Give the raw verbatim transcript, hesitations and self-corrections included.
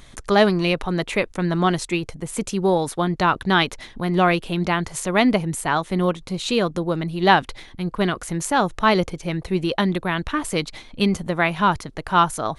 glowingly upon the trip from the monastery to the city walls one dark night when Laurie came down to surrender himself in order to shield the woman he loved, and Quinnox himself piloted him through the underground passage into the very heart of the castle.